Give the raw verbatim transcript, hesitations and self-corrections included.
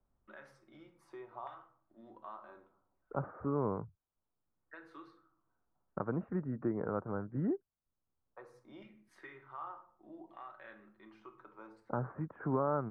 S I C H U A N. Ach so. Kennst du's? Aber nicht wie die Dinge. Warte mal, wie? S I C H U A N in Stuttgart West. Ach, Sichuan.